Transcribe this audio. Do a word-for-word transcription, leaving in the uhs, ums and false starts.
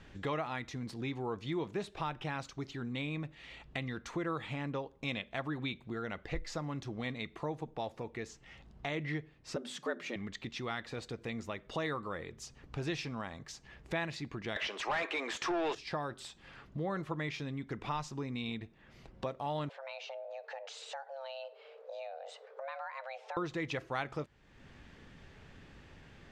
Go to iTunes, leave a review of this podcast with your name and your Twitter handle in it. Every week, we're going to pick someone to win a Pro Football Focus Edge subscription, which gets you access to things like player grades, position ranks, fantasy projections, rankings, tools, charts, more information than you could possibly need, but all information you could certainly use. Remember, every Thursday, Jeff Radcliffe